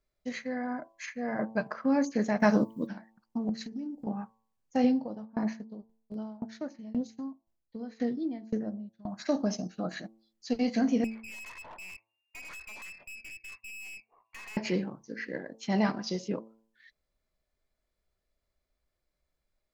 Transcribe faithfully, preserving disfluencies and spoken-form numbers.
其实是本科是在大陆读的，然后我是英国，在英国的话是读了硕士研究生，读的是一年制的那种授课型硕士，所以整体的只有就是前两个学期有